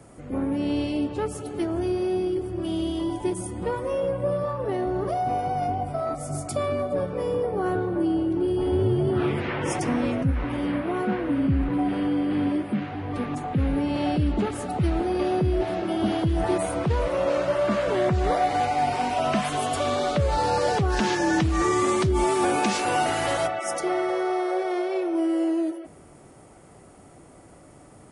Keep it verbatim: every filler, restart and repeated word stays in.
We just believe me, this journey will relieve us. Stay with me while we leave. Stay with me while we leave. We just believe me, this journey will relieve us. Stay with me while we leave. Stay with